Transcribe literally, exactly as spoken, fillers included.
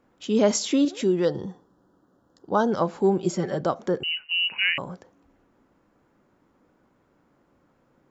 She has three children, one of whom is an adopted child.